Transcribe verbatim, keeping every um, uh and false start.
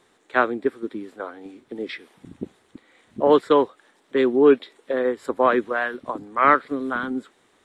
calving difficulty is not any, an issue. Also, they would uh, survive well on marginal lands